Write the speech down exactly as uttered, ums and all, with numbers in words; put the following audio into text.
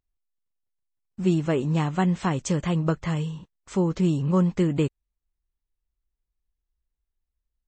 Vì vậy nhà văn phải trở thành bậc thầy, phù thủy ngôn từ để